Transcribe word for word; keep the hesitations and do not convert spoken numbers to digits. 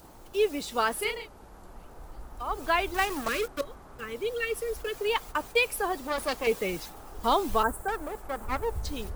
ई विश्वासे नहि। अब गाइडलाइन मानितो ड्राइविंग लाइसेंस प्रक्रिया एतेक सहज भऽ सकैत अछि। हम वास्तवमे प्रभावित छी।